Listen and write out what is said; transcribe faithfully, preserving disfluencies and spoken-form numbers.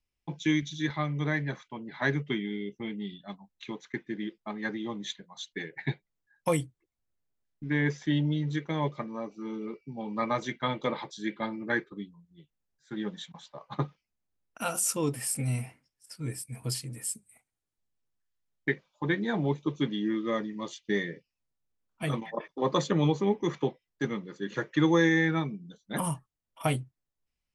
じゅういちじはんぐらいには布団に入るというふうにあの気をつけてるあのやるようにしてまして、はい、で睡眠時間は必ずもうななじかんからはちじかんぐらい取るようにするようにしました。あ、そうですね。そうですね。欲しいですね。で、これにはもう一つ理由がありまして、はい、あの私、ものすごく太ってるんですよ。ひゃっキロ超えなんですね。あ、はい。